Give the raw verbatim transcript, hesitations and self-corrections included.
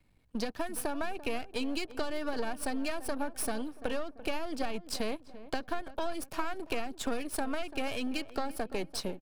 जखन समय के इंगित करे वाला संज्ञा सभक संग प्रयोग कैल जाइत छै तखन ओ स्थान के छोड़ि समय के इंगित क सकैत छै।